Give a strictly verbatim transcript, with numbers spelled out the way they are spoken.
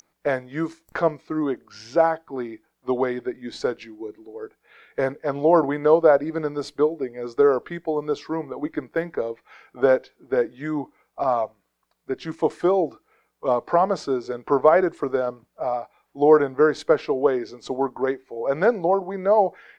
And you've come through exactly the way that you said you would, Lord. And, and Lord, we know that even in this building, as there are people in this room that we can think of that, that you um, that you fulfilled uh, promises and provided for them, uh, Lord, in very special ways. And so we're grateful. And then, Lord, we know